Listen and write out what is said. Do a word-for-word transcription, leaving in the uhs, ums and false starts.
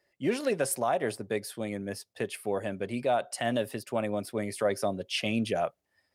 Usually the slider's the big swing and miss pitch for him, but he got ten of his twenty-one swinging strikes on the changeup.